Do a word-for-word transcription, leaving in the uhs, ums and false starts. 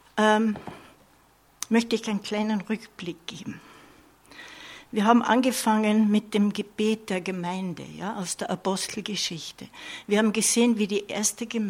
ähm, möchte ich einen kleinen Rückblick geben. Wir haben angefangen mit dem Gebet der Gemeinde, ja, aus der Apostelgeschichte. Wir haben gesehen, wie die erste Gemeinde